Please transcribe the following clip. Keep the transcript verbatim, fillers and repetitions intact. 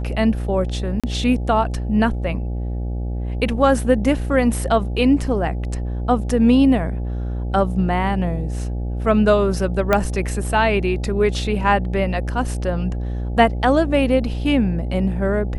and fortune, she thought nothing. It was the difference of intellect, of demeanor, of manners, from those of the rustic society to which she had been accustomed, that elevated him in her opinion.